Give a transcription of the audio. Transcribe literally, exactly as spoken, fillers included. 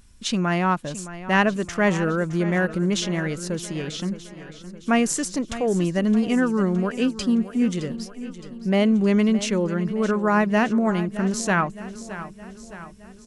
My office, that of the treasurer of the American Missionary Association, my assistant told me that in the inner room were eighteen fugitives, men, women, and children who had arrived that morning from the South.